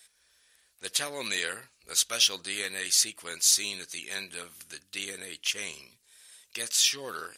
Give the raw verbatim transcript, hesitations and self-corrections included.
The telomere, the special D N A sequence seen at the end of the D N A chain, gets shorter